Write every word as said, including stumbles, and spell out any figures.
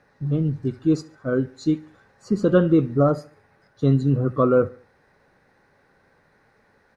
When he kissed her cheek she suddenly blushed, changing her colour.